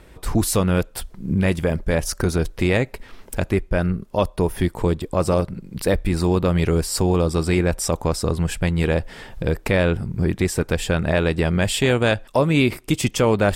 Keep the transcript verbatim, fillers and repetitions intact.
huszonöt-negyven perc közöttiek, tehát éppen attól függ, hogy az az epizód, amiről szól, az az életszakasz, az most mennyire kell, hogy részletesen el legyen mesélve. Ami kicsit csalódás